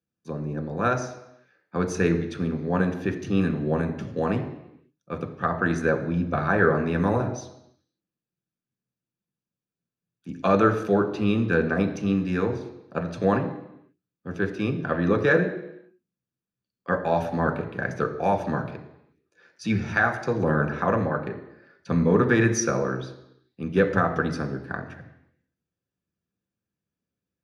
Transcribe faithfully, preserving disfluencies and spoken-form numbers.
on the M L S. I would say between one in fifteen and one in twenty of the properties that we buy are on the M L S. The other fourteen to nineteen deals out of twenty or fifteen, however you look at it, are off market, guys. They're off market. So you have to learn how to market to motivated sellers and get properties under contract.